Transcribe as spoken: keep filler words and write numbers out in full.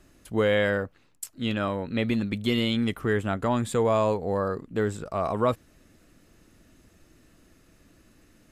where, you know, maybe in the beginning the career is not going so well, or there's a, a rough